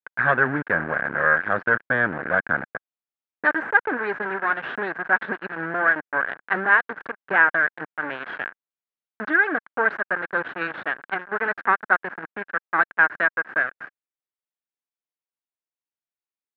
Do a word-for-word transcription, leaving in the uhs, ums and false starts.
how their weekend went, or how's their family, that kind of thing. Now, the second reason you want to schmooze is actually even more important, and that is to gather information. During the course of the negotiation, and we're going to talk about this in future podcast episodes,